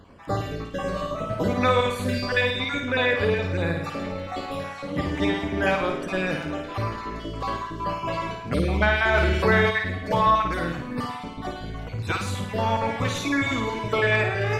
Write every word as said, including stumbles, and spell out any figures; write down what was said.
Who knows, maybe you may live there. You can never tell. No matter where you wander, just wanna wish you well.